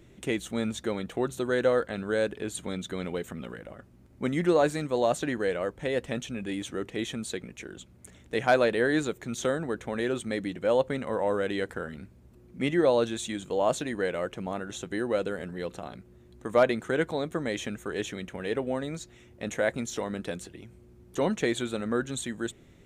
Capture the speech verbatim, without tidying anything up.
indicates winds going towards the radar, and red is winds going away from the radar. When utilizing velocity radar, pay attention to these rotation signatures. They highlight areas of concern where tornadoes may be developing or already occurring. Meteorologists use velocity radar to monitor severe weather in real time, providing critical information for issuing tornado warnings and tracking storm intensity. Storm chasers and emergency response